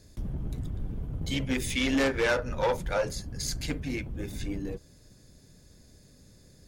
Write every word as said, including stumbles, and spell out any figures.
Die Befehle werden oft als Skippy-Befehle